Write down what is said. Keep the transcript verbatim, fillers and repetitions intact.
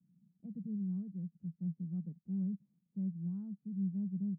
Epidemiologist Professor Robert Boy says while Sydney residents